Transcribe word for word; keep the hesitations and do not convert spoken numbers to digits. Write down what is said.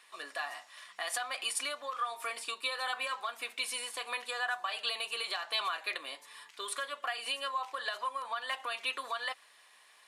मिलता है। ऐसा मैं इसलिए बोल रहा हूँ फ्रेंड्स क्योंकि अगर अभी आप वन फिफ्टी सीसी सेगमेंट की अगर आप बाइक लेने के लिए जाते हैं मार्केट में तो उसका जो प्राइसिंग है वो आपको लगभग में one lakh twenty two one lakh